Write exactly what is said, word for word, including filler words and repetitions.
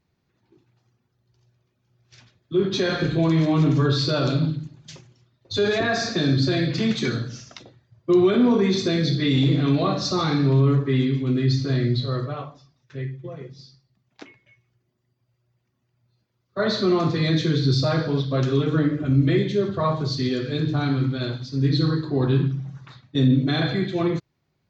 Luke chapter twenty-one and verse seven. So they asked him, saying, Teacher, but when will these things be, and what sign will there be when these things are about to take place? Christ went on to answer his disciples by delivering a major prophecy of end-time events, and these are recorded in Matthew twenty-four,